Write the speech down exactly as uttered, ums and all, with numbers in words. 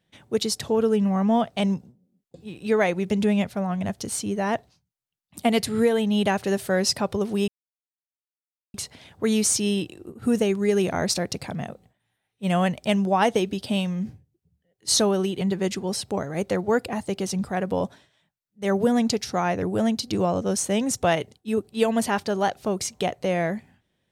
which is totally normal. And you're right. We've been doing it for long enough to see that. And it's really neat after the first couple of weeks where you see who they really are start to come out, you know, and, and why they became so elite individual sport, right? Their work ethic is incredible. They're willing to try. They're willing to do all of those things, but you, you almost have to let folks get there